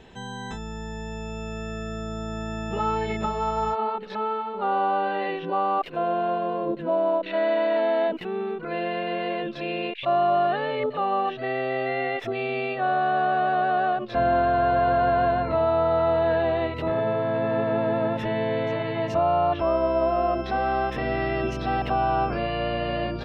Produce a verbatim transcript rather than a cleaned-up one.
Light up the lives of those who tend to bring the shine of this we answer. Right verses are on the things that are in